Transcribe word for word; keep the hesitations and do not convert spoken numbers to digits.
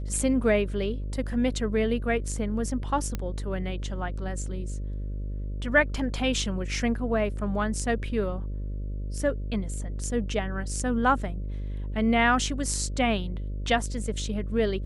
To sin gravely, to commit a really great sin, was impossible to a nature like Leslie's. Direct temptation would shrink away from one so pure, so innocent, so generous, so loving, and now she was stained, just as if she had really